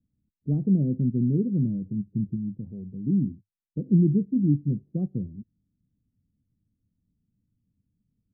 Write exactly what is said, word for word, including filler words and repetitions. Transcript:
Black Americans and Native Americans continued to hold the lead, but in the distribution of suffering,